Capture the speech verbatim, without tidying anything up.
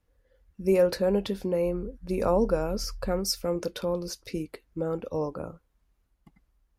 The alternative name "The Olgas" comes from the tallest peak, Mount Olga.